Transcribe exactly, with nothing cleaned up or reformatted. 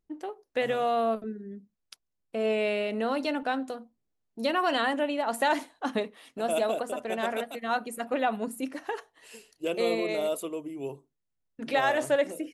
canto, Ajá. pero mm, eh, no, ya no canto. Ya no hago nada en realidad. O sea, a ver, no, sí hago cosas, pero nada relacionado quizás con la música. Ya no hago nada, Eh, solo vivo. claro, Nada. solo existo.